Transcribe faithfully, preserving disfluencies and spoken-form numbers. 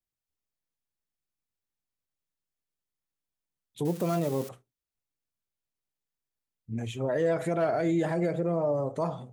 سقوط ثمانية برضه. ماشي، هو اي اخرها، اي حاجة اخرها طه.